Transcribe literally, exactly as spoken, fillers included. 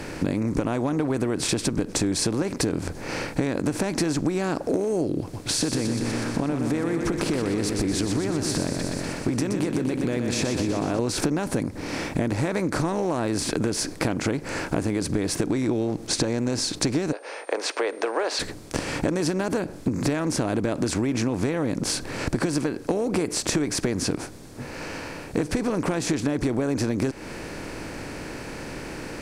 But I wonder whether it's just a bit too selective. Uh, the fact is, we are all sitting on a very precarious piece of real estate. We didn't get the nickname the Shaky Isles for nothing. And having colonized this country, I think it's best that we all stay in this together and spread the risk. And there's another downside about this regional variance, because if it all gets too expensive, if people in Christchurch, Napier, Wellington and